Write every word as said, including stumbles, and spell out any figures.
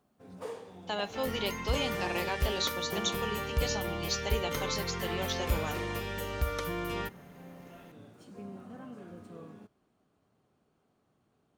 També fou director i encarregat de les qüestions polítiques al Ministeri d'Afers Exteriors de Ruanda.